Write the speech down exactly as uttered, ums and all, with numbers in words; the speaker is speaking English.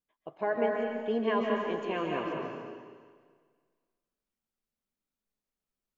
Apartments, theme houses, and townhouses.